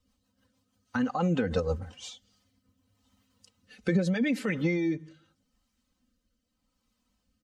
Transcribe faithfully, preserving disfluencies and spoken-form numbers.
and under-delivers. Because maybe for you,